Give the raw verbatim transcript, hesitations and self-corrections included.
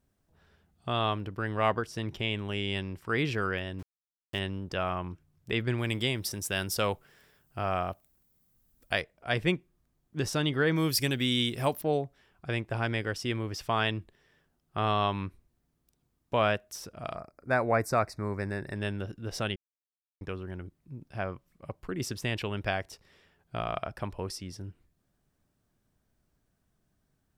um, to bring Robertson, Canely, and Frazier in, and um, they've been winning games since then. So uh, I I think the Sonny Gray move is going to be helpful. I think the Jaime Garcia move is fine. Um, but uh, that White Sox move and then and then the, the Sonny, those are going to have a pretty substantial impact uh, come postseason.